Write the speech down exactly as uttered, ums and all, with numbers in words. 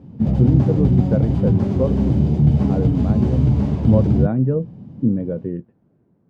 Se unen los guitarristas de Scorpions, Adam Mayer, Morbid Angel y Megadeth.